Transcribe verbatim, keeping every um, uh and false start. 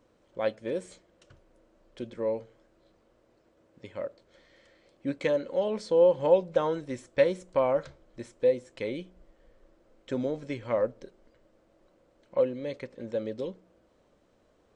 like this to draw the heart. You can also hold down the space bar, the space key, to move the heart. I'll make it in the middle.